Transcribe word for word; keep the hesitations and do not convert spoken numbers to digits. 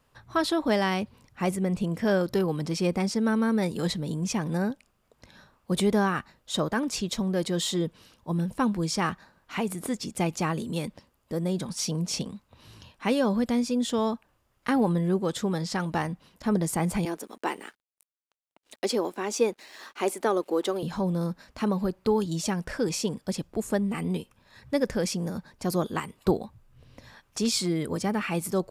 话说回来，孩子们停课对我们这些单身妈妈们有什么影响呢？我觉得啊，首当其冲的就是我们放不下孩子自己在家里面的那种心情，还有会担心说，哎，我们如果出门上班，他们的三餐要怎么办啊？而且我发现孩子到了国中以后呢，他们会多一项特性，而且不分男女，那个特性呢叫做懒惰。即使我家的孩子都